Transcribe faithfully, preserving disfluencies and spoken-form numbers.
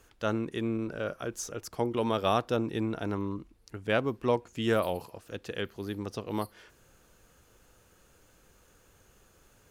dann in äh, als, als Konglomerat dann in einem Werbeblock, wie er auch auf R T L, ProSieben, was auch immer,